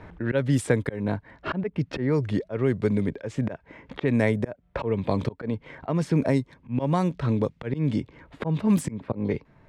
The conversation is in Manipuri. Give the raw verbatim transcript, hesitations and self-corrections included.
ꯔꯕꯤ ꯁꯪꯀꯔꯅ ꯍꯟꯗꯛꯀꯤ ꯆꯌꯣꯜꯒꯤ ꯑꯔꯣꯏꯕ ꯅꯨꯃꯤꯠ ꯑꯁꯤꯗ ꯆꯦꯟꯅꯥꯏꯗ ꯊꯧꯔꯝ ꯄꯥꯡꯊꯣꯛꯀꯅꯤ, ꯑꯃꯁꯨꯡ ꯑꯩ ꯃꯃꯥꯡ ꯊꯪꯕ ꯄꯔꯤꯡꯒꯤ ꯐꯝꯐꯝꯁꯤꯡ ꯐꯪꯂꯦ꯫